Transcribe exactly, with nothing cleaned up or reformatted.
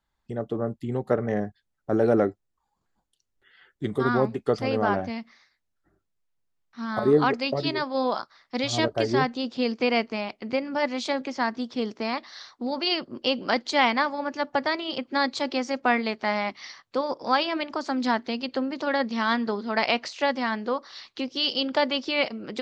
लेकिन अब तुरंत तीनों करने हैं अलग अलग, इनको तो बहुत हाँ दिक्कत होने सही वाला बात है। है। और हाँ ये और और देखिए ये ना वो हाँ ऋषभ के बताइए। साथ ये खेलते रहते हैं, दिन भर ऋषभ के साथ ही खेलते हैं। वो भी एक बच्चा है ना, वो मतलब पता नहीं इतना अच्छा कैसे पढ़ लेता है। तो वही हम इनको समझाते हैं कि तुम भी थोड़ा ध्यान दो, थोड़ा एक्स्ट्रा ध्यान दो। क्योंकि इनका देखिए जो